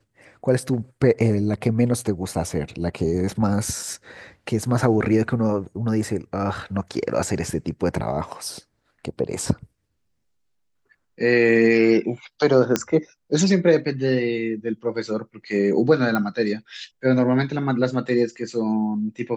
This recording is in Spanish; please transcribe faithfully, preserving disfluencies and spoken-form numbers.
¿Cuál es tu, pe- eh, la que menos te gusta hacer? La que es más, que es más aburrida que uno, uno dice, ah, no quiero hacer este tipo de trabajos. Qué pereza. Eh, uf, pero es que eso siempre depende de- del profesor, porque, o bueno, de la materia, pero normalmente la ma- las materias que son tipo